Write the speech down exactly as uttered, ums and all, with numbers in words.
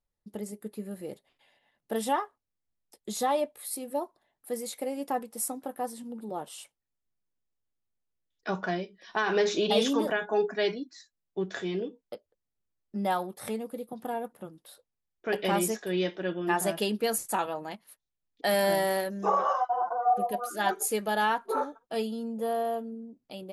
empresa que eu estive a ver. Para já, já é possível fazeres crédito à habitação para casas modulares. Ok. Ah, mas irias Ainda comprar com crédito o terreno? não, o terreno eu queria comprar a pronto. Por- A Era casa é isso que que, eu ia a casa é perguntar. que é impensável, não é? Ok. Ahm, porque apesar de ser barato, ainda, ainda